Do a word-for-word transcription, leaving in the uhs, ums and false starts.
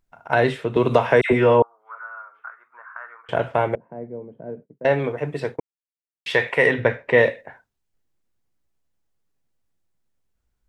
عايش في دور ضحية وأنا مش عاجبني حالي ومش عارف أعمل حاجة ومش عارف فاهم، ما بحبش أكون شكاء البكاء.